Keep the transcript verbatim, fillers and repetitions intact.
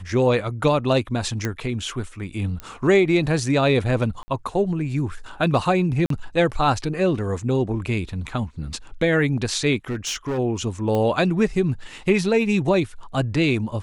Joy, a godlike messenger, came swiftly in, radiant as the eye of heaven, a comely youth, and behind him there passed an elder of noble gait and countenance, bearing the sacred scrolls of law, and with him his lady wife, a dame of